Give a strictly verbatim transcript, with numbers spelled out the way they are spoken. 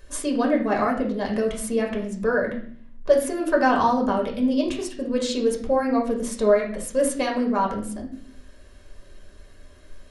Elsie wondered why Arthur did not go to see after his bird, but soon forgot all about it in the interest with which she was poring over the story of the Swiss Family Robinson.